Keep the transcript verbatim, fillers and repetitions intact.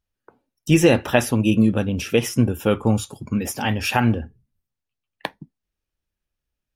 Diese Erpressung gegenüber den schwächsten Bevölkerungsgruppen ist eine Schande.